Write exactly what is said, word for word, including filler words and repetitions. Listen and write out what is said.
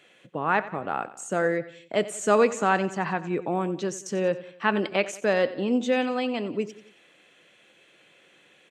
byproduct. So it's so exciting to have you on, just to have an expert in journaling and with